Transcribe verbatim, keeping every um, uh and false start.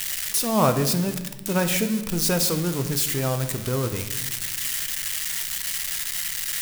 It's odd, isn't it, that I shouldn't possess a little histrionic ability.